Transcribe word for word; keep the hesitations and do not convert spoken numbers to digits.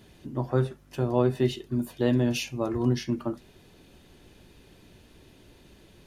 Noch heute häufig im flämisch-wallonischen Konflikt.